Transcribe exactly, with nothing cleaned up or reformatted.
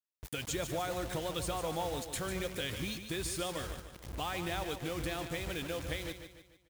The Jeff Weiler Columbus Auto Mall is turning up the heat this summer. Buy now with no down payment and no payment.